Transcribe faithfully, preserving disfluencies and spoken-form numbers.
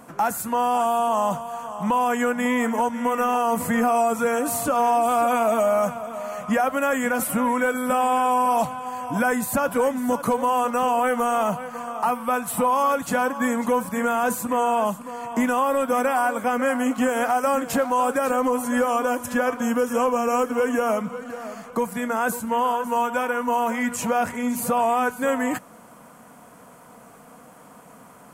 اسماء ما ينيم امنا في هذه الساعة يا ابني رسول الله لیست امکما نائمه. اول سوال کردیم گفتیم اسما اینا رو داره علقمه میگه الان که مادرم رو زیارت کردی بذار برات بگم. گفتیم اسما مادر ما هیچ وقت این ساعت نمی